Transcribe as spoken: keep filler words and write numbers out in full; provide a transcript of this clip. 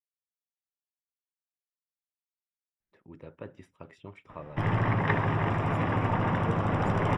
Où t'as pas de distraction, je travaille.